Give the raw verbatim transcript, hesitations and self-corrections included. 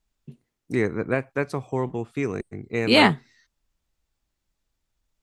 Yeah, that, that that's a horrible feeling. And like, Yeah.